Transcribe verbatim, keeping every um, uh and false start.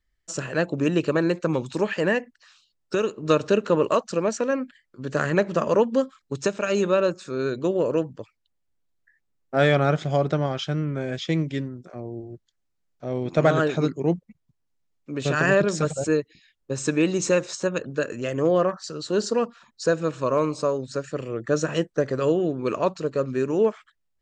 بتفسح هناك، وبيقول لي كمان ان انت لما بتروح هناك تقدر تركب القطر مثلا بتاع هناك بتاع اوروبا، وتسافر اي بلد في جوه اوروبا. ايوه انا عارف الحوار ده، ما عشان شنجن او او تبع ما الاتحاد الاوروبي، مش فانت ممكن عارف تسافر بس. أي- بس بيقول لي سافر سافر ده، يعني هو راح س- سويسرا، وسافر فرنسا، وسافر كذا حتة كده، هو بالقطر كان بيروح